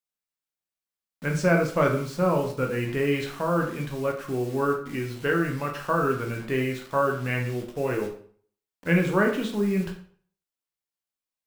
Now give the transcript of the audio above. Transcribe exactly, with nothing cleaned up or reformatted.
and satisfy themselves that a day's hard intellectual work is very much harder than a day's hard manual toil, and is righteously ent-